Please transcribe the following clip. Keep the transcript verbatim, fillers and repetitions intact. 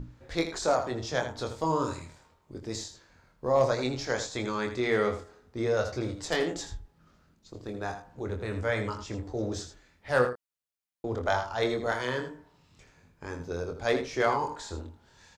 picks up in chapter five with this rather interesting idea of the earthly tent, something that would have been very much in Paul's heritage, about Abraham and the, the patriarchs, and